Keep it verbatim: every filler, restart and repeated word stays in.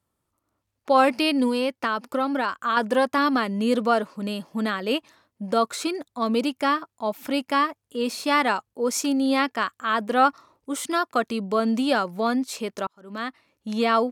pertenue तापक्रम र आर्द्रतामा निर्भर हुने हुनाले दक्षिण अमेरिका, अफ्रिका, एसिया र ओसिनियाका आर्द्र उष्णकटिबन्धीय वन क्षेत्रहरूमा याऊ